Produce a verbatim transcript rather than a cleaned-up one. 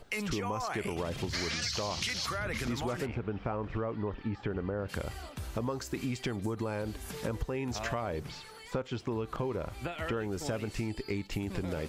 Enjoy. To a musket or rifle's wooden stock. Kid Craddock in These the weapons have been found throughout northeastern America, amongst the eastern woodland and plains uh, tribes, such as the Lakota, the during the seventeenth, eighteenth, and nineteenth